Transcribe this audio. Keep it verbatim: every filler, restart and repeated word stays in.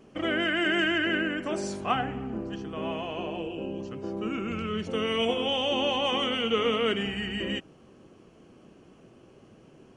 Das feindlich lauschen durch der Holde nie.